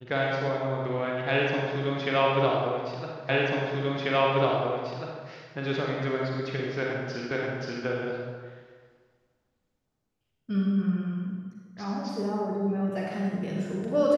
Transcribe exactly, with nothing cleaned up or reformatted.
你刚才说了那么多，你还是从书中学到不少东西了，还是从书中学到不少东西了，那就说明这本书确实是很值得、很值得的。嗯，然后其他我就没有再看什么别的书，不过我